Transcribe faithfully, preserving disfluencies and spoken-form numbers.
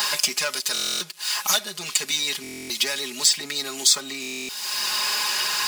كتابة العدد كبير من رجال المسلمين المصلين